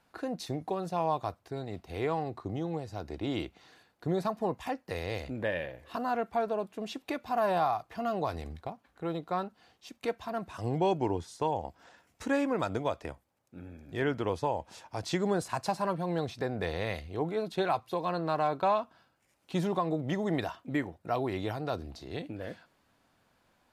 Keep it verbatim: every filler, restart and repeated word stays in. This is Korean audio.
큰 증권사와 같은 이 대형 금융회사들이 금융상품을 팔 때 네. 하나를 팔더라도 좀 쉽게 팔아야 편한 거 아닙니까? 그러니까 쉽게 파는 방법으로서 프레임을 만든 것 같아요. 음. 예를 들어서 아, 지금은 사 차 산업혁명 시대인데 여기에서 제일 앞서가는 나라가 기술 강국 미국입니다. 미국. 라고 얘기를 한다든지 네.